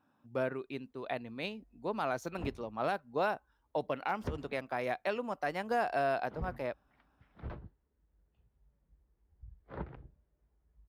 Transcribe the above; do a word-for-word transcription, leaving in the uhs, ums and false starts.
baru into anime, gue malah seneng gitu loh. Malah gue open arms untuk yang kayak, eh lu mau tanya nggak? Uh, atau nggak kayak